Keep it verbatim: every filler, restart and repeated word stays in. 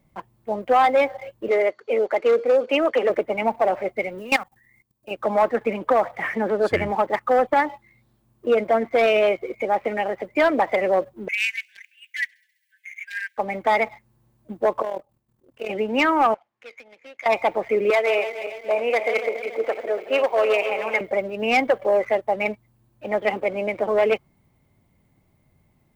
puntuales y lo educativo y productivo, que es lo que tenemos para ofrecer en Mio. Eh, como otros tienen cosas, nosotros sí. tenemos otras cosas, y entonces se va a hacer una recepción, va a ser algo breve, comentar un poco qué es Mio, qué significa esta posibilidad de venir a hacer estos circuitos productivos. Hoy es en un emprendimiento, puede ser también en otros emprendimientos rurales